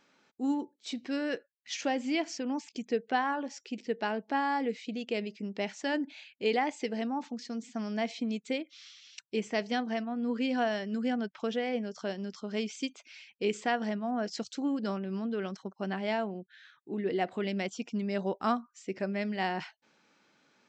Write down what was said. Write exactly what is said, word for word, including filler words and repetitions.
où tu peux choisir selon ce qui te parle, ce qui ne te parle pas, le feeling avec une personne. Et là, c'est vraiment en fonction de son affinité. Et ça vient vraiment nourrir, euh, nourrir notre projet et notre, notre réussite. Et ça, vraiment, euh, surtout dans le monde de l'entrepreneuriat où, où le- la problématique numéro un, c'est quand même la,